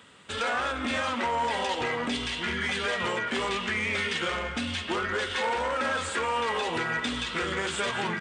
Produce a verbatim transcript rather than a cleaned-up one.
Mi amor, mi vida no te olvida, vuelve corazón, regresa junto.